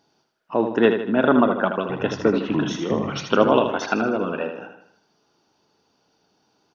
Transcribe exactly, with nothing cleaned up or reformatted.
El tret més remarcable d'aquesta edificació es troba a la façana de la dreta.